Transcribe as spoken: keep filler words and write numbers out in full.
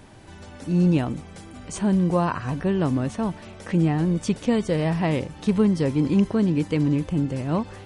이념, 선과 악을 넘어서 그냥 지켜져야 할 기본적인 인권이기 때문일 텐데요.